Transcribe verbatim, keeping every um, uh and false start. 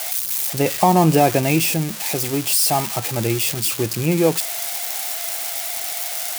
The Onondaga Nation has reached some accommodations with New York